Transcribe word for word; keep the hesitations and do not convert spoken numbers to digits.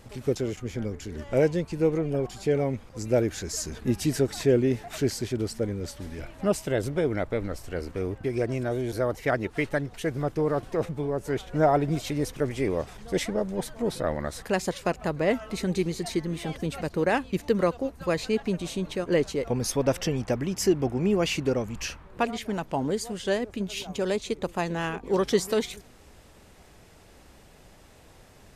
Tylko czegośmy się nauczyli. Ale dzięki dobrym nauczycielom zdali wszyscy. I ci, co chcieli, wszyscy się dostali na studia. No stres był, na pewno stres był. Bieganina, załatwianie pytań przed maturą, to było coś, no ale nic się nie sprawdziło. Coś chyba było z plusa u nas. Klasa czwarta B, tysiąc dziewięćset siedemdziesiąt pięć matura i w tym roku właśnie pięćdziesięciolecie. Pomysłodawczyni tablicy Bogumiła Sidorowicz. Padliśmy na pomysł, że pięćdziesięciolecie to fajna uroczystość.